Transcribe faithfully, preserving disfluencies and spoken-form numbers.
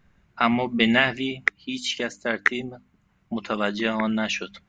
اما به نحوی هیچ کس در تیم متوجه آن نشد.